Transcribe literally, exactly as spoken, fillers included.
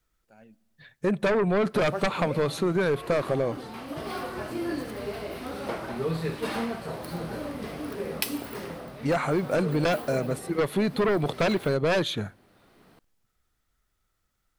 تعالى. انت اول ما قلت قطعها متوسطه دي عرفتها خلاص. يا حبيب قلبي لا، بس يبقى في طرق مختلفه يا باشا.